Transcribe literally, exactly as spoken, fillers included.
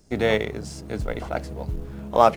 today is, is very flexible. A lot of